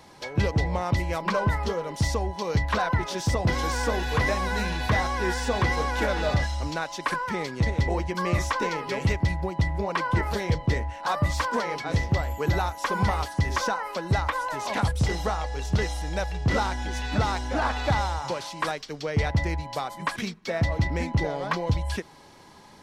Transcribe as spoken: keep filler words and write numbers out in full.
Look, mommy, I'm no good, I'm so hood. Clap at your soldiers sober, then leave after it's over. Killer, I'm not your companion or your man standing. Hit me when you wanna get rammed in. I be scrambling with lots of mobsters, shot for lobsters, cops and robbers. Listen, every block is block eye. But she like the way I diddy bop. You peep that? Mingo and Maury.